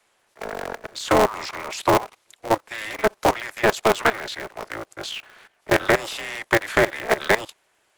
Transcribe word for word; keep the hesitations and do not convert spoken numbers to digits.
σε όλους γνωστό ότι είναι πολύ διασπασμένες οι αρμοδιότητες. Ελέγχει η περιφέρεια, ελέγχει